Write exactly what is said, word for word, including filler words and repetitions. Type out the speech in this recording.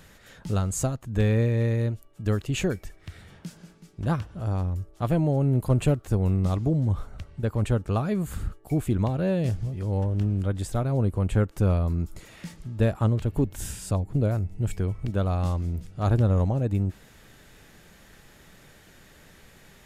lansat de Dirty Shirt. Da, uh, avem un concert, un album de concert live cu filmare, e o înregistrare a unui concert uh, de anul trecut sau cum doi ani, nu știu, de la um, Arenele Romane din